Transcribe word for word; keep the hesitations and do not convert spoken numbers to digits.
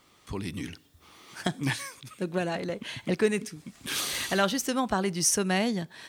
pour les nuls. Donc voilà, elle, elle connaît tout. Alors justement, on parlait du sommeil.